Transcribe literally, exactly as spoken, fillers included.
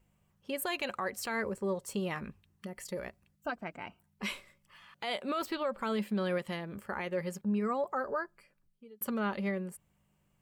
He's like an art star with a little T M next to it. Fuck that guy. Most people are probably familiar with him for either his mural artwork. He did some of that here in the